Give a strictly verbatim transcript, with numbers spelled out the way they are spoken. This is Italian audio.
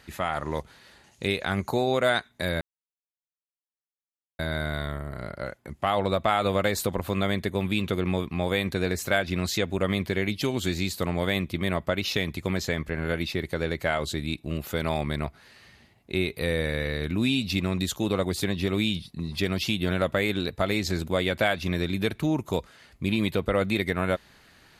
di farlo. E ancora eh, eh, Paolo da Padova: resto profondamente convinto che il movente delle stragi non sia puramente religioso, esistono moventi meno appariscenti come sempre nella ricerca delle cause di un fenomeno. E eh, Luigi: non discuto la questione genocidio nella palese sguaiataggine del leader turco, mi limito però a dire che non è la